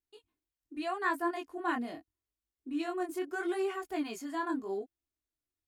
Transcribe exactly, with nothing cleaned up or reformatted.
बेयाव नाजानायखौ मानो? बेयो मोनसे गोरलै हास्थायनायसो जानांगौ!